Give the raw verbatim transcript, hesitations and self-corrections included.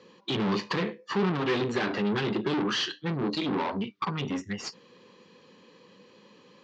Inoltre, furono realizzati animali di peluche venduti in luoghi come Disney Springs.